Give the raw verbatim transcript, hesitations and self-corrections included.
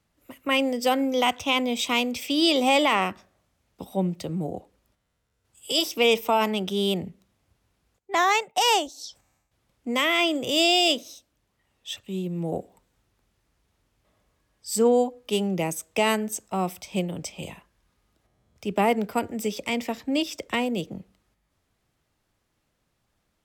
Meine Sonnenlaterne scheint viel heller, brummte Mo. Ich will vorne gehen. Nein, ich. Nein, ich, schrie Mo. So ging das ganz oft hin und her. Die beiden konnten sich einfach nicht einigen.